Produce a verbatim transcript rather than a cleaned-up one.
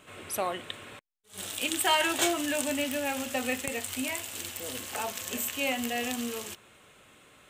Salt. इन सारों को हम लोगों ने जो है वो तवे पे रख दिया। अब इसके अंदर हम लोग